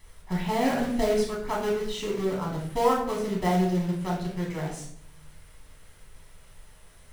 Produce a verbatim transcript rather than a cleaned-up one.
Her hair and face were covered with sugar, and a fork was embedded in the front of her dress.